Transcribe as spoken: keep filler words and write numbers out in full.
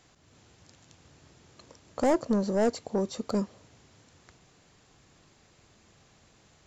как назвать котика